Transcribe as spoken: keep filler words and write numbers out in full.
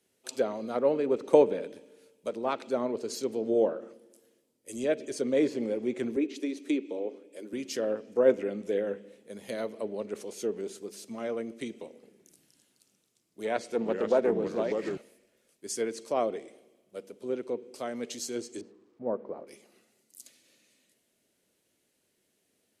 Lockdown, not only with COVID, but lockdown with a civil war. And yet it's amazing that we can reach these people and reach our brethren there and have a wonderful service with smiling people. We asked them what the weather was like. They said it's cloudy, but the political climate, she says, is more cloudy.